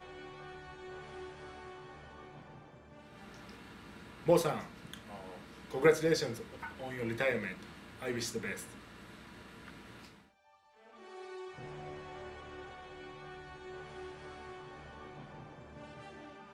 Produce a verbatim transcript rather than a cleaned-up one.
Bo san, uh, congratulations on your retirement. I wish the best.